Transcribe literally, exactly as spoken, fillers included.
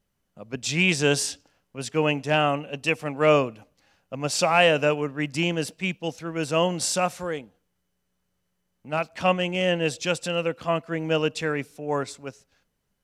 Uh, but Jesus was going down a different road, a Messiah that would redeem his people through his own suffering, not coming in as just another conquering military force with